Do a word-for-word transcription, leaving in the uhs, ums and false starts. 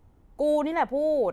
กูนี่แหละพูด